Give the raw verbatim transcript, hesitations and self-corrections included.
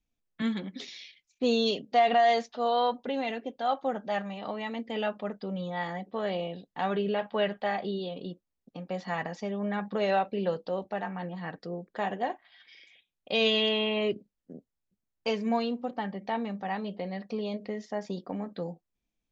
Ujú. Sí, te agradezco primero que todo por darme obviamente la oportunidad de poder abrir la puerta y, y empezar a hacer una prueba piloto para manejar tu carga. Eh, es muy importante también para mí tener clientes así como tú,